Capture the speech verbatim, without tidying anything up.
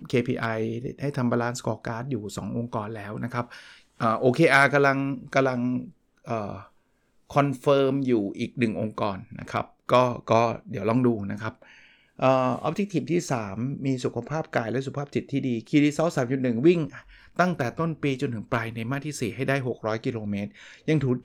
เค พี ไอ ให้ทำ Balance Scorecard อยู่สององค์กรแล้วนะครับเอ่อ โอ เค อาร์ กำลังกำลังเอ่อคอนเฟิร์มอยู่อีกหนึ่งองค์กรนะครับก็ก็เดี๋ยวลองดูนะครับเอ่อ Objective ที่สามมีสุขภาพกายและสุขภาพจิตที่ดี Key Result สามจุดหนึ่ง วิ่งตั้งแต่ต้นปีจนถึงปลายไตรมาสที่สี่ให้ได้หกร้อยกิโลเมตรยังถือ